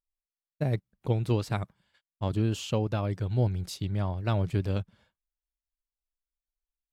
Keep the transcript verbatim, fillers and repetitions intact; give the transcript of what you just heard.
在工作上哦，就是收到一个莫名其妙让我觉得